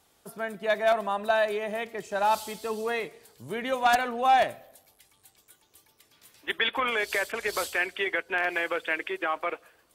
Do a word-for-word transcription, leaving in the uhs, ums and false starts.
Suspend किया गया और मामला यह है कि शराब पीते हुए वीडियो वायरल हुआ है। जी बिल्कुल, कैथल के बस स्टैंड की घटना है, नए बस स्टैंड की, जहां पर